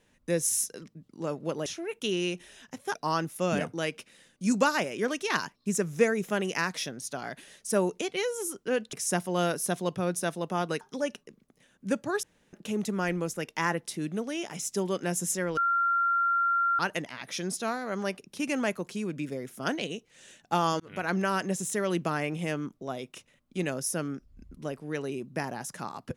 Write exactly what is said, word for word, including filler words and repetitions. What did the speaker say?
this, what, like, tricky, I thought on foot, yeah. like, you buy it. You're like, yeah, he's a very funny action star. So it is a cephala, cephalopod, cephalopod, like, like, the person came to mind most, like, attitudinally. I still don't necessarily not an action star. I'm like, Keegan-Michael Key would be very funny, um, mm-hmm. but I'm not necessarily buying him, like, you know, some, like, really badass cop.